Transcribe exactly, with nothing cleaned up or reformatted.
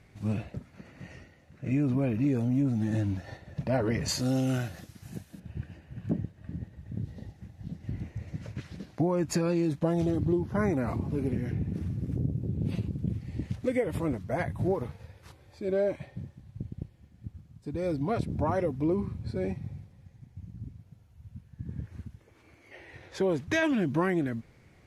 But it is what it is. I'm using it in direct sun. Boy, I tell you, it's bringing that blue paint out. Look at it. Look at it from the back quarter. See that? So there's much brighter blue. See? So it's definitely bringing the